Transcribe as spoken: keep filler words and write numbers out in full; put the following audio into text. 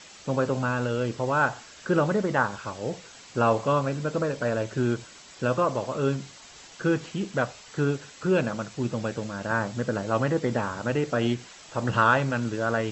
ตรงไปตรงมาเลยเพราะว่าคือเราไม่ได้ไปด่าเขาเราก็ไม่ก็ไม่ได้ไปอะไรคือแล้วก็บอกว่าเออคือที่แบบคือเพื่อนอ่ะมันคุยตรงไปตรงมาได้ไม่เป็นไรเราไม่ได้ไปด่าไม่ได้ไปทำร้ายมันหรืออะไร